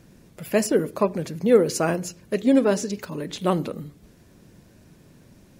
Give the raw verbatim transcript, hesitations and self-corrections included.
Professor of Cognitive Neuroscience at University College London.